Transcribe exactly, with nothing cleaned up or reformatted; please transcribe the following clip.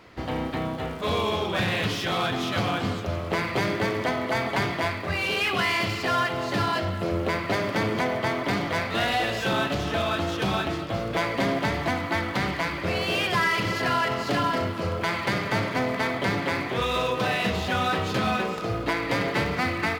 Who wears short shorts? We wear short shorts. They're short, short shorts. We like short shorts. Who wears short shorts?